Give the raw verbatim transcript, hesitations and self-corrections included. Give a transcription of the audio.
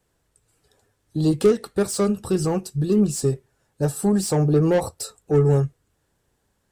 Les quelques personnes présentes blêmissaient, la foule semblait morte au loin.